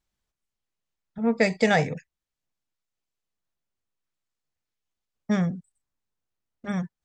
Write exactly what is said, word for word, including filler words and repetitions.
カラオケは行ってないよ。うん、うん。